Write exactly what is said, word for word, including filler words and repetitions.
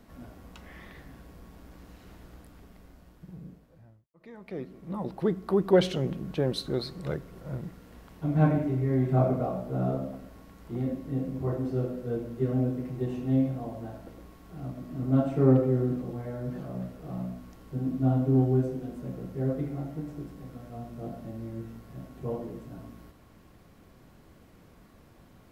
Okay, okay. No, quick, quick question, James. Because like, um, I'm happy to hear you talk about uh, the importance of the dealing with the conditioning and all of that. Um, I'm not sure if you're aware of um, the non-dual wisdom and psychotherapy conference that's been going on for about ten years, twelve years now.